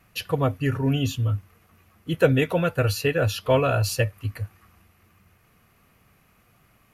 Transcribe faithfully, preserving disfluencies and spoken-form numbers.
com a pirronisme i també com a tercera escola escèptica.